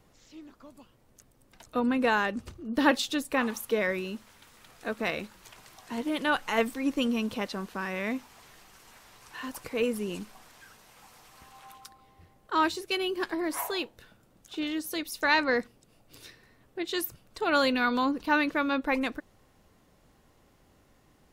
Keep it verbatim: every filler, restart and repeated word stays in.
Oh my god. That's just kind of scary. Okay. I didn't know everything can catch on fire. That's crazy. Oh, she's getting her sleep. She just sleeps forever. Which is totally normal coming from a pregnant person.